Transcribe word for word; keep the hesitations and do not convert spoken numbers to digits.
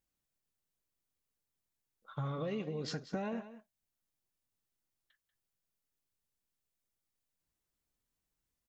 हाँ भाई, हो सकता है।